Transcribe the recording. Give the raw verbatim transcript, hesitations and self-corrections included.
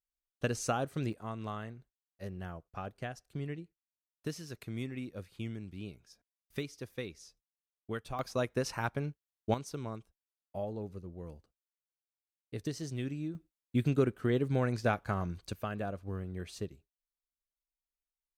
that aside from the online and now podcast community, this is a community of human beings, face to face, where talks like this happen once a month all over the world. If this is new to you, you can go to creative mornings dot com to find out if we're in your city.